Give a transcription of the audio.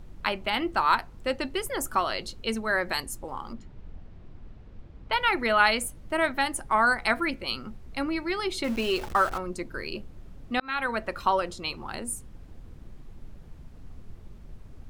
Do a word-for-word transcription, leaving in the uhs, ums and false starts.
I then thought that the business college is where events belonged. Then I realized that events are everything, and we really should be our own degree, no matter what the college name was.